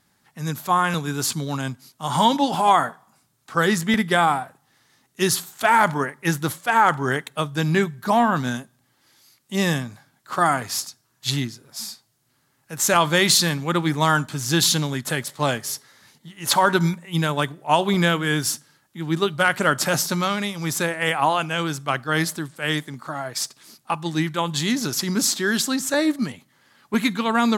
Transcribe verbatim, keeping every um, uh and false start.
And then finally this morning, a humble heart, praise be to God, is fabric, is the fabric of the new garment in Christ Jesus. At salvation, what do we learn positionally takes place? It's hard to, you know, like all we know is we look back at our testimony and we say, hey, all I know is by grace through faith in Christ. I believed on Jesus. He mysteriously saved me. We could go around the